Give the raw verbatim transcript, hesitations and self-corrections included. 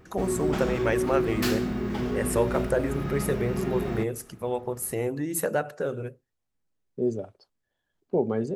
consumo também, mais uma vez, né? É só o capitalismo percebendo os movimentos que vão acontecendo e se adaptando, né? Exato. Pô, mas é